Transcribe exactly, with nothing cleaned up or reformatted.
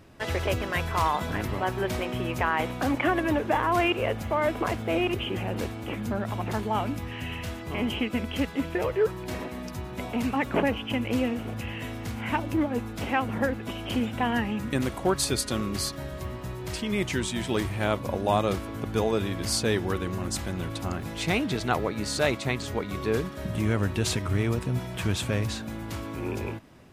Thanks for taking my call. I love listening to you guys. I'm kind of in a valley as far as my faith. She has a tumor on her lung, and she's in kidney failure. And my question is, how do I tell her that she's dying? In the court systems, teenagers usually have a lot of ability to say where they want to spend their time. Change is not what you say, change is what you do. Do you ever disagree with him to his face?